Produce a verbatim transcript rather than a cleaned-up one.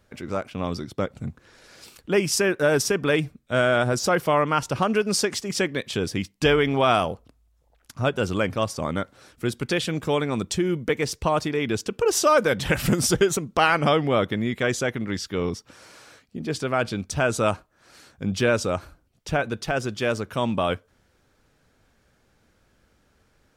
action I was expecting. Lee uh, Sibley uh, has so far amassed one hundred sixty signatures. He's doing well. I hope there's a link, I'll sign it, for his petition calling on the two biggest party leaders to put aside their differences and ban homework in U K secondary schools. You can just imagine Tezza and Jezza, Te- the Tezza-Jezza combo.